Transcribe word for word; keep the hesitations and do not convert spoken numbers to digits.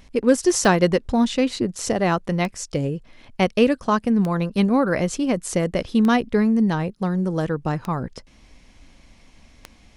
It was decided that Planchet should set out the next day at eight o'clock in the morning in order, as he had said, that he might during the night learn the letter by heart.